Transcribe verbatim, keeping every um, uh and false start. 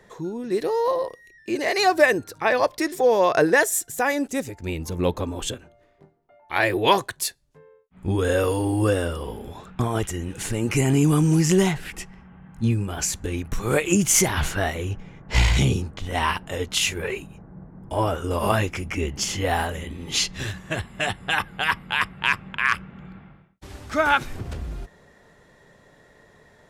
too little. In any event, I opted for a less scientific means of locomotion. I walked. Well, well, I didn't think anyone was left. You must be pretty tough, eh? Ain't that a treat? I like a good challenge. Crap!